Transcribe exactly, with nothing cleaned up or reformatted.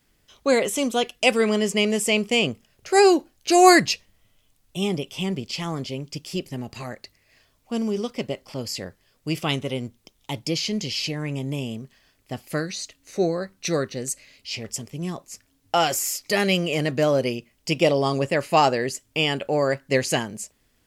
where it seems like everyone is named the same thing. True, George! And it can be challenging to keep them apart. When we look a bit closer, we find that in addition to sharing a name, the first four Georges shared something else, a stunning inability to get along with their fathers and or their sons.